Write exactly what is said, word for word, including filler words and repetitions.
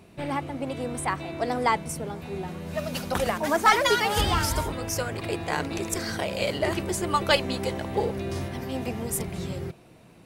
Na lahat ng binigay mo sa akin, walang labis, walang kulang. Alam mo, hindi ko ito kailangan. Umasala, hindi ka kailangan. Gusto ko mag-sorry kay Tami at saka kay Ella. Hindi pa naman kaibigan ako. Ano yung ibig mong sabihin?